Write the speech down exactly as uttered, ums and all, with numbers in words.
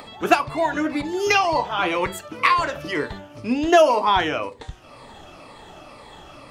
Without corn, there would be no Ohio. It's out of here. No Ohio.